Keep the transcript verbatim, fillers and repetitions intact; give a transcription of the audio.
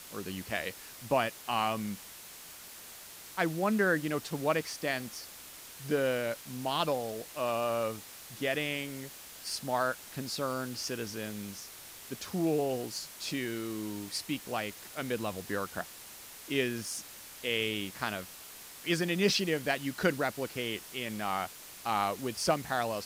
or the U K. But um, I wonder, you know, to what extent the model of getting smart, concerned citizens the tools to speak like a mid-level bureaucrat is a kind of is an initiative that you could replicate in uh, uh, with some parallels